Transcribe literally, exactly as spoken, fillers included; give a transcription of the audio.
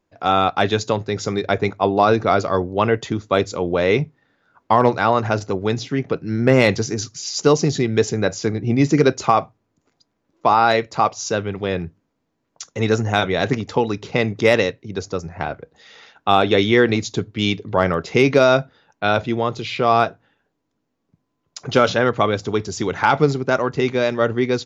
Uh, I just don't think somebody. I think a lot of guys are one or two fights away. Arnold Allen has the win streak, but man, just is still seems to be missing that signature. He needs to get a top five, top seven win, and he doesn't have it yet. I think he totally can get it. He just doesn't have it. Uh, Yair needs to beat Brian Ortega uh, if he wants a shot. Josh Emmett probably has to wait to see what happens with that Ortega and Rodriguez